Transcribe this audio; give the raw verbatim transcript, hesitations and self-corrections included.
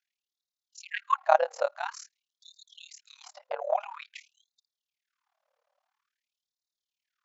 Redwood Garden Circus is east and Woolwich.